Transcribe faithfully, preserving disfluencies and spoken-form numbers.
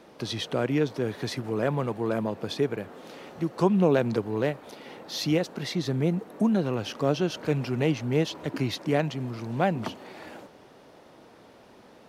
Les històries de que si volem o no volem el pessebre. Diu, com no l'hem de voler? Si és precisament una de les coses que ens uneix més a cristians i musulmans.